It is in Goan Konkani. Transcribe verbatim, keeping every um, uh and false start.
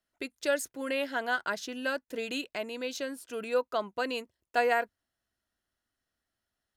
पिक्चर्स पुणे हांगा आशिल्लो थ्री डी एनिमेशन स्टुडिओ कंपनीन तयार